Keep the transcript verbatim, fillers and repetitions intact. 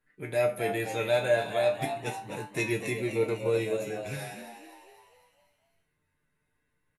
Una venezolana rápida, más estereotípico no podía ser.